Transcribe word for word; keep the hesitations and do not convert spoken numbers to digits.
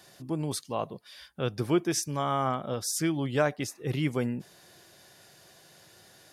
глибину складу, дивитись на силу, якість, рівень